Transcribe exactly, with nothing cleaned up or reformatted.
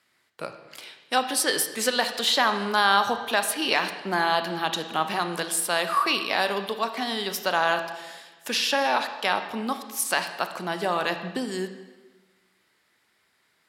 Ja, precis. Det är så lätt att känna hopplöshet när den här typen av händelser sker. Och då kan ju just det där att försöka på något sätt att kunna göra ett bidrag